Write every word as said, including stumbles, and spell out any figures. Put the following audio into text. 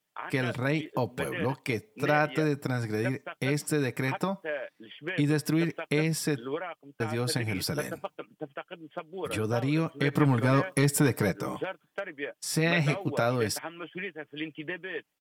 que el rey o pueblo que trate de transgredir este decreto y destruir ese de Dios en Jerusalén. Yo, Darío, he promulgado este decreto. Sea ejecutado este